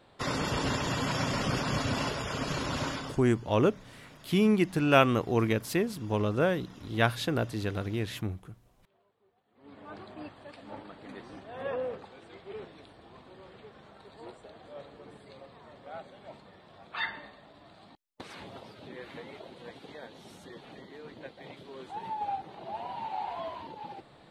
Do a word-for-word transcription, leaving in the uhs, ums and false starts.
qo'yib olib, keyingi tillarni o'rgatsangiz, bolada yaxshi natijalarga erishish mumkin.